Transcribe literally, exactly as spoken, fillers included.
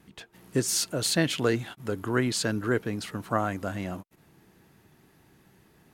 It's essentially the grease and drippings from frying the ham.